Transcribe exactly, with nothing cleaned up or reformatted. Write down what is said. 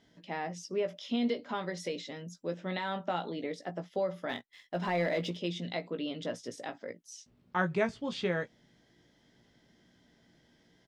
podcast, we have candid conversations with renowned thought leaders at the forefront of higher education equity and justice efforts. Our guests will share